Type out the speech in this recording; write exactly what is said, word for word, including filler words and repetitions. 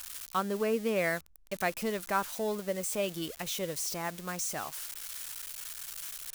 On the way there, if I could have got hold of an assegai, I should have stabbed myself.